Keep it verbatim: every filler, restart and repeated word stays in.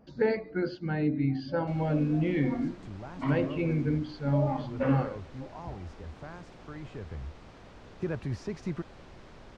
suspect this may be someone new making themselves known. You always get fast, free shipping. Get up to sixty percent.